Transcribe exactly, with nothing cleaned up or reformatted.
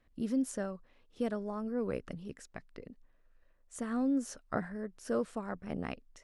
Even so, he had a longer wait than he expected. Sounds are heard so far by night,